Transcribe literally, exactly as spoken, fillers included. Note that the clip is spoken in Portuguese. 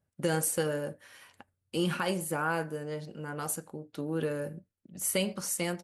dança enraizada, né, na nossa cultura, cem por cento